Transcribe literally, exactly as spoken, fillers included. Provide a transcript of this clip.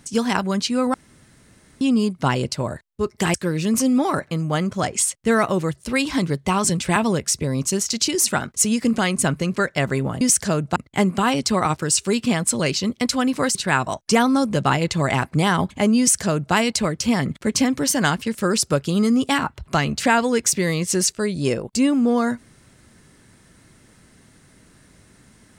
you'll have once you arrive. You need Viator. Book guide excursions and more in one place. There are over three hundred thousand travel experiences to choose from, so you can find something for everyone. Use code Vi- and Viator offers free cancellation and twenty-four hour travel. Download the Viator app now and use code Viator ten for ten percent off your first booking in the app. Find travel experiences for you. Do more.